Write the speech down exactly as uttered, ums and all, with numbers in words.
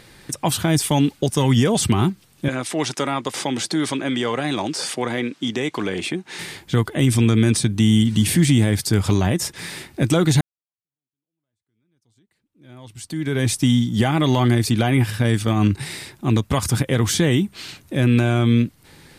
Het afscheid van Otto Jelsma, uh, voorzitter raad van bestuur van M B O Rijnland, voorheen I D-college. Is ook een van de mensen die die fusie heeft uh, geleid. Het leuke is, als bestuurder is hij jarenlang heeft hij leiding gegeven aan, aan dat prachtige R O C. En um,